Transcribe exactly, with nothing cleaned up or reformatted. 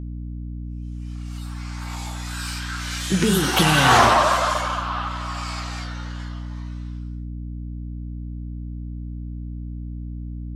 Begin.